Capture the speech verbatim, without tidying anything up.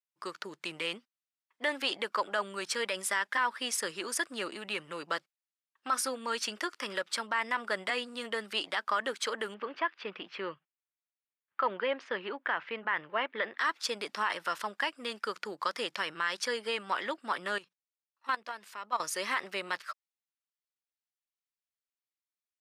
cược thủ tìm đến. Đơn vị được cộng đồng người chơi đánh giá cao khi sở hữu rất nhiều ưu điểm nổi bật. Mặc dù mới chính thức thành lập trong ba năm gần đây nhưng đơn vị đã có được chỗ đứng vững chắc trên thị trường. Cổng game sở hữu cả phiên bản web lẫn app trên điện thoại và phong cách nên cược thủ có thể thoải mái chơi game mọi lúc mọi nơi. Hoàn toàn phá bỏ giới hạn về mặt